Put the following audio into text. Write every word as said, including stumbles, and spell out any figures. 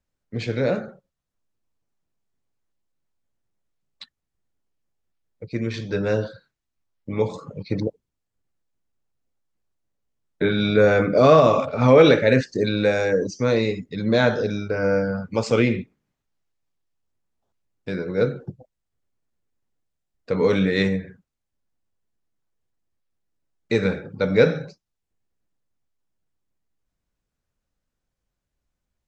مش الرئة. أكيد مش الدماغ. المخ أكيد لا. ال آه هقول لك عرفت ال اسمها إيه المعد المصارين. إيه ده بجد؟ طب قول لي إيه. إيه ده ده بجد؟